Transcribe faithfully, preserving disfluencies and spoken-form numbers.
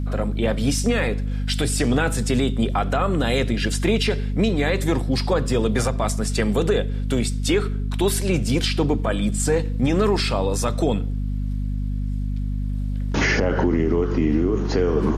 и объясняет, что семнадцатилетний Адам на этой же встрече меняет верхушку отдела безопасности эм вэ дэ, то есть тех, кто следит, чтобы полиция не нарушала закон.